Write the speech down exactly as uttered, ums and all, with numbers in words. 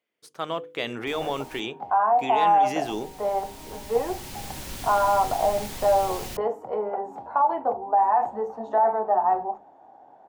স্থানত কেন্দ্ৰীয় মন্ত্ৰী Kiren Rijiju um, and so this is probably the last distance driver that I will